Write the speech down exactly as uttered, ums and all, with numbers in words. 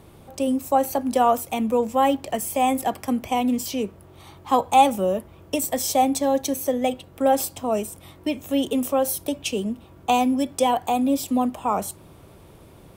For some dogs and provide a sense of companionship. However, it's essential to select plush toys with reinforced stitching and without any small parts.